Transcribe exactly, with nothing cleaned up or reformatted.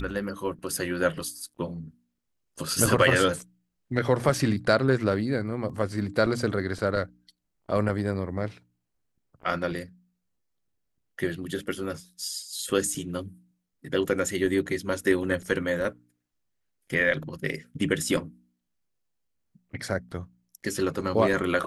Dale mejor, pues ayudarlos con, pues, Mejor, vaya, fac- mejor facilitarles la vida, ¿no? Ma- Facilitarles el regresar a, a una vida normal. ándale, que muchas personas suicidan, ¿no? La eutanasia yo digo que es más de una enfermedad que de algo de diversión, Exacto. que se lo toma O muy a a- relajo.